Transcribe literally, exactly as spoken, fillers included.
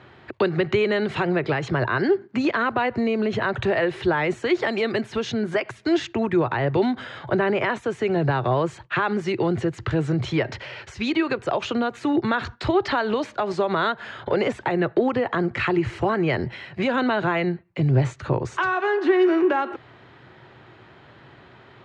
Und mit denen fangen wir gleich mal an. Die arbeiten nämlich aktuell fleißig an ihrem inzwischen sechsten Studioalbum und eine erste Single daraus haben sie uns jetzt präsentiert. Das Video gibt's auch schon dazu, macht total Lust auf Sommer und ist eine Ode an Kalifornien. Wir hören mal rein in West Coast.